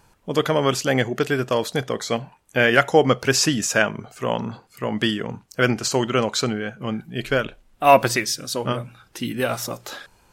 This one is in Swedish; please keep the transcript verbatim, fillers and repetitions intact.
Och då kan man väl slänga ihop ett litet avsnitt också. Eh, jag kommer precis hem från, från bion. Jag vet inte, såg du den också nu i, ikväll? Ja, precis. Jag såg ja. den tidigare så att...